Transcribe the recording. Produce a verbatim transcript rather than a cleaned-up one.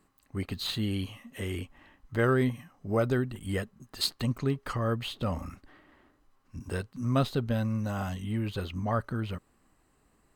we could see a very weathered yet distinctly carved stone that must have been uh, used as markers or